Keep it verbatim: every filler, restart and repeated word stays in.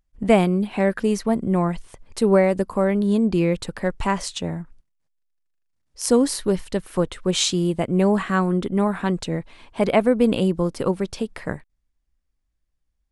Then Heracles went north to where the Coryneian deer took her pasture. So swift of foot was she that no hound nor hunter had ever been able to overtake her.